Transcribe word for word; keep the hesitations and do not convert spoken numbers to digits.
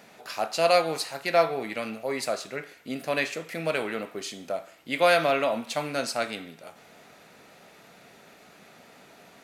가짜라고 사기라고 이런 허위 사실을 인터넷 쇼핑몰에 올려놓고 있습니다. 이거야말로 엄청난 사기입니다.